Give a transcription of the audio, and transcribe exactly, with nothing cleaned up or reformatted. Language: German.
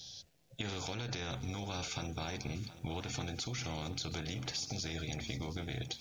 Ihre Rolle der Nora van Weyden wurde von den Zuschauern zur beliebtesten Serienfigur gewählt.